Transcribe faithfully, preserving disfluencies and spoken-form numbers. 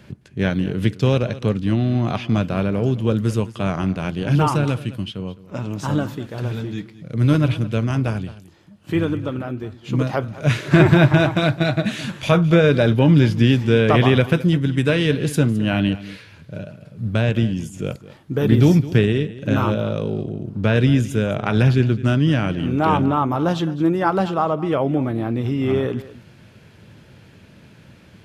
يعني فيكتور أكورديون، أحمد على العود، والبزق عند علي. أهلا وسهلا نعم. فيكم شباب. أهلا وسهلا. أهلا فيك. أهلا فيك. من وين رح نبدأ؟ من عند علي. فينا نبدأ من عندي، شو ما... بتحب؟ بحب الألبوم الجديد يلي لفتني بالبداية الاسم، يعني باريز, باريز. بدون بي. نعم. باريز على اللهجة اللبنانية علي. نعم نعم على اللهجة اللبنانية، على اللهجة العربية عموما، يعني هي